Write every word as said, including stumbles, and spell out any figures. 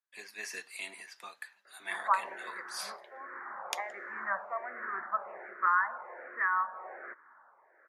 his visit in his book, American Notes. And if you know someone who is looking to buy, sell,